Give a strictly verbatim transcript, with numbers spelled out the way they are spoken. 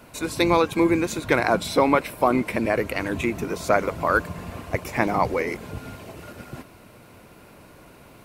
So this thing while it's moving, this is going to add so much fun kinetic energy to this side of the park. I cannot wait.